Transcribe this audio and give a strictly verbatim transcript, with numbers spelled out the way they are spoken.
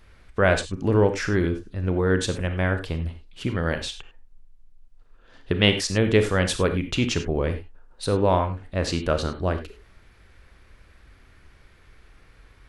expressed with literal truth in the words of an American humorist. It makes no difference what you teach a boy, so long as he doesn't like it.